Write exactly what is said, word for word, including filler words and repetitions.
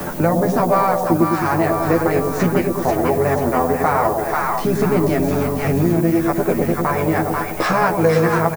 แล้วไม่ทราบว่าคุณลูกค้าเนี่ยได้ไปฟิตเนสของโรงแรมของเราหรือเปล่าที่ฟิตเนสเนี่ยมีเทรนเนอร์ด้วยนะครับถ้าเกิดไม่ได้ไปเนี่ยพลาดเลยนะครับ